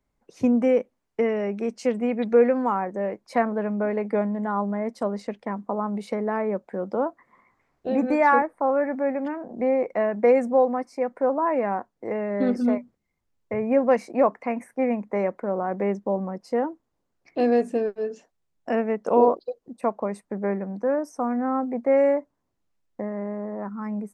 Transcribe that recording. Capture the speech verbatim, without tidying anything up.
Hindi e, geçirdiği bir bölüm vardı. Chandler'ın böyle gönlünü almaya çalışırken falan bir şeyler yapıyordu. Bir Evet, çok. diğer favori bölümüm bir e, beyzbol maçı yapıyorlar ya Hı e, şey hı. e, yılbaşı yok Thanksgiving'de yapıyorlar beyzbol maçı. Evet, evet. Evet O o çok çok hoş bir bölümdü. Sonra bir de e, hangisi?